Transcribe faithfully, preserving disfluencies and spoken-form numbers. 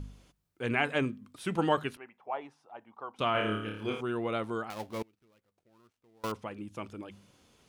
and that and supermarkets maybe twice. I do curbside or get delivery or whatever. I'll go into like a corner store if I need something like